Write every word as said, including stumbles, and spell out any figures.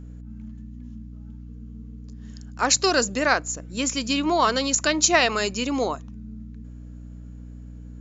А что разбираться, если дерьмо, оно нескончаемое дерьмо?